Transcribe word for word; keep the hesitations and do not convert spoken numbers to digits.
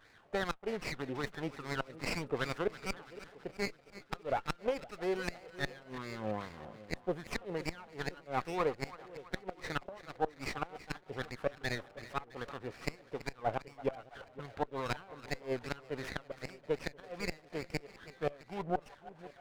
tema principe di questo inizio duemilaventicinque venezuelano, perché allora, al netto delle ehm, esposizioni mediatiche dell'allenatore che prima dice una cosa, poi dice un'altra, anche per difendere di fatto le proprie scelte, ovvero la caviglia un po' dolorante durante il riscaldamento, eccetera, è evidente che eh, Goodwood